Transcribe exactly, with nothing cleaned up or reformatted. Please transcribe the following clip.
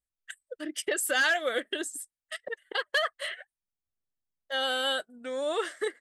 Porque Star Wars. Ah, no.